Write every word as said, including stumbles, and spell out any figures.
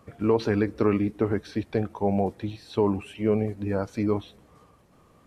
Los electrolitos existen como disoluciones de ácidos.